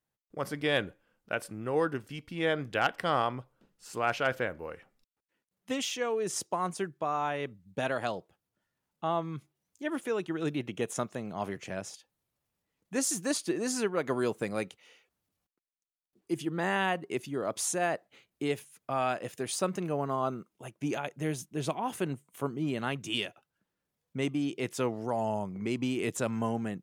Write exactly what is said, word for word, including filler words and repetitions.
Once again, that's nordvpn.com slash ifanboy. This show is sponsored by BetterHelp. Um, you ever feel like you really need to get something off your chest? This is this this is a, like a real thing. Like, if you're mad, if you're upset, if uh, if there's something going on, like the uh, there's there's often for me an idea. Maybe it's a wrong. Maybe it's a moment